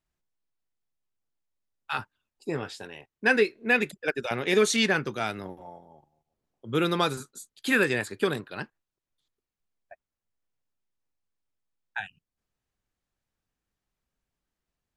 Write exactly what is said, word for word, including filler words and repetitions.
あ、来てましたね。なんでなんで来たかっていうと、あの、エド・シーランとか、あの、ブルーノ・マーズ、来てたじゃないですか、去年かな。はい。